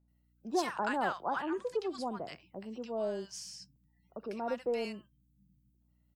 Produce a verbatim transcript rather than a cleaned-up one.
Yeah, yeah I know. I, know. I, I don't think, think it was one day. day. I think, I think it was... Okay, it might have been... been